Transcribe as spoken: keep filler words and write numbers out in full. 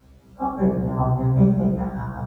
ก็ตื่นนอนยังไม่เสร็จอะครับ